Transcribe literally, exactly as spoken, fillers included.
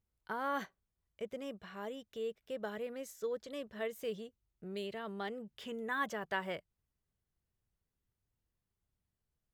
आह! इतने भारी केक के बारे में सोचने भर से ही मेरा मन घिन्ना जाता है।